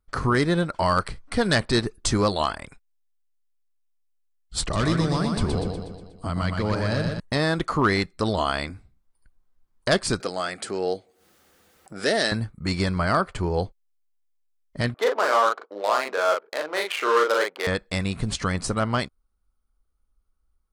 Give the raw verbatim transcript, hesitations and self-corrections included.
created an arc connected to a line. Starting the line tool, I might go ahead and create the line, exit the line tool, then begin my arc tool, and get my arc lined up and make sure that I get any constraints that I might